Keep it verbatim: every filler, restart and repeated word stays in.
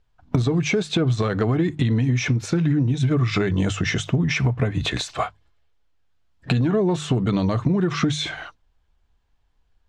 За участие в заговоре, имеющем целью низвержение существующего правительства. Генерал, особенно нахмурившись,